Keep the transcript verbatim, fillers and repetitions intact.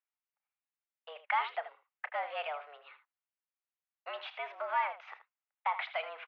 И каждому, кто верил в меня. Мечты сбываются, так что ни в